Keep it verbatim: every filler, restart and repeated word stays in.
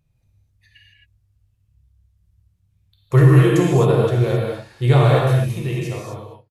不是不是中国的这个一个好像挺听的一个小狗。